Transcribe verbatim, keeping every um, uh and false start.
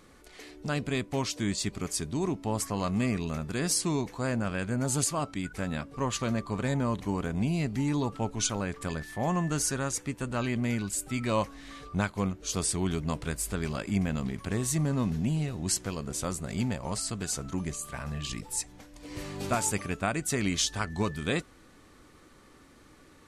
Najprije, poštujući proceduru, poslala mail na adresu koja je navedena za sva pitanja. Prošlo je neko vreme, odgovora nije bilo, pokušala je telefonom da se raspita da li je mail stigao. Nakon što se uljudno predstavila imenom i prezimenom, nije uspela da sazna ime osobe sa druge strane žice. Ta sekretarica ili šta god već